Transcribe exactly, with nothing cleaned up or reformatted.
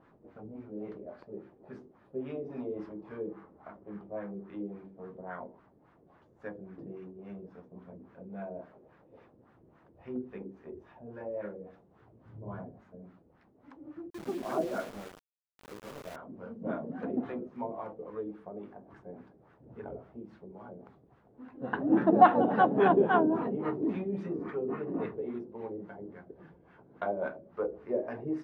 I knew really actually, because for years and years we could. I've been playing with Ian for about seventeen years or something, and uh, he thinks it's hilarious, my accent. I don't know what it's about, but, well, but he thinks my, I've got a really funny accent. You know, he's from Wales. He refuses to admit it, but he was born in Bangor. Uh, but yeah, and his